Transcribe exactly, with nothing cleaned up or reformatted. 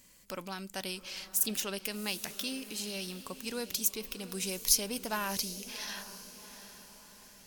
Problém tady s tím člověkem mají taky, že jim kopíruje příspěvky nebo že je převytváří.